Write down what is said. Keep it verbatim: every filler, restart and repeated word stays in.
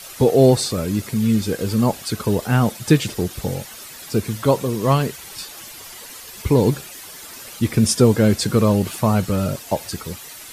but also you can use it as an optical out digital port. So if you've got the right plug, you can still go to good old fibre optical.